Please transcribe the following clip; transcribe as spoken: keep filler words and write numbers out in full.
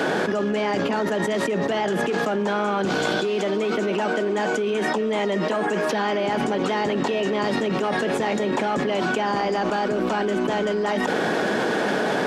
Und mehr Accounts, als es hier Battles gibt von Non. Jeder, der nicht an mir glaubt, einen Atheisten nennen Doppelzeile. Erstmal deinen Gegner als ne Gott bezeichnen, komplett geil, aber du fandest deine Leistung